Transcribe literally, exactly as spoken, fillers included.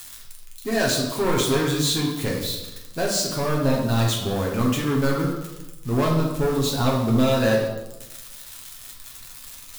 Yes, of course, there's his suitcase. That's the car and that nice boy, don't you remember? The one that pulled us out of the mud at...